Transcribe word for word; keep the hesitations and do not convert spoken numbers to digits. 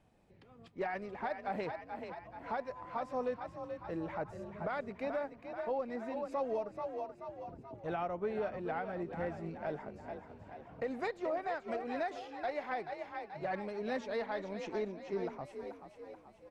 يعني الحد اهي حصلت الحادثه. بعد كده هو نزل صور العربيه اللي عملت هذه الحادثه. الفيديو هنا ما يقولناش اي حاجه، يعني ما يقولناش اي حاجه، ما يقولش ايه اللي حصل.